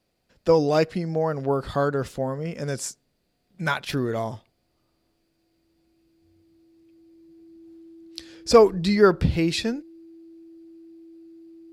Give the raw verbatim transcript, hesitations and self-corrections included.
they'll like me more and work harder for me. And that's not true at all. So do your patience